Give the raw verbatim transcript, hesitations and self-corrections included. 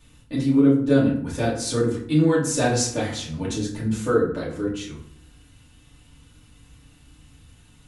and he would have done it with that sort of inward satisfaction which is conferred by virtue.